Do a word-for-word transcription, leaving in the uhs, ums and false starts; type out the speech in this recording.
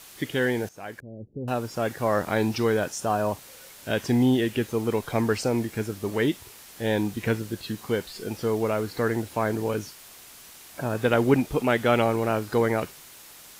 to carrying a sidecar. I still have a sidecar. I enjoy that style. Uh, to me, it gets a little cumbersome because of the weight and because of the two clips. And so what I was starting to find was uh, that I wouldn't put my gun on when I was going out